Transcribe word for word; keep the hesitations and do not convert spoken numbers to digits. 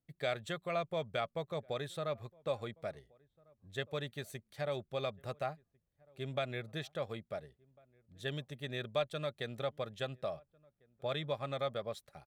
ଏହି କାର୍ଯ୍ୟକଳାପ ବ୍ୟାପକ ପରିସରଭୁକ୍ତ ହୋଇପାରେ, ଯେପରିକି ଶିକ୍ଷାର ଉପଲବ୍ଧତା, କିମ୍ବା ନିର୍ଦ୍ଦିଷ୍ଟ ହୋଇପାରେ, ଯେମିତିକି ନିର୍ବାଚନ କେନ୍ଦ୍ର ପର୍ଯ୍ୟନ୍ତ ପରିବହନର ବ୍ୟବସ୍ଥା ।